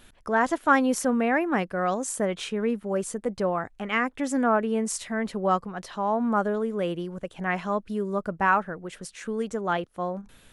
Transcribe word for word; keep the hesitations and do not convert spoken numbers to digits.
"Glad to find you so merry, my girls," said a cheery voice at the door, and actors and audience turned to welcome a tall, motherly lady with a "Can I help you?" look about her, which was truly delightful.